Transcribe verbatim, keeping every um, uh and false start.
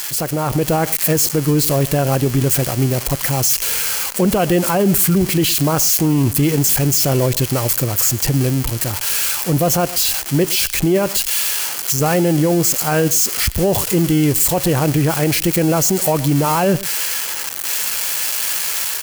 Nachmittag. Es begrüßt euch der Radio Bielefeld Arminia Podcast. Unter den Almflutlichtmasten, die ins Fenster leuchteten, aufgewachsen. Tim Limbrücker. Und was hat Mitch Kniert seinen Jungs als Spruch in die Frottee-Handtücher einsticken lassen? Original.